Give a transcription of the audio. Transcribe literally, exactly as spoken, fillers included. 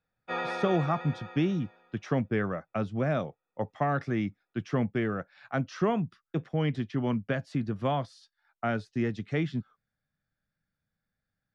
so happened to be the Trump era as well, or partly the Trump era. And Trump appointed one Betsy DeVos as the education